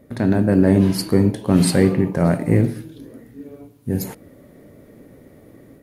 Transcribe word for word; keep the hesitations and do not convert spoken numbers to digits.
Another line is going to coincide with our F. Just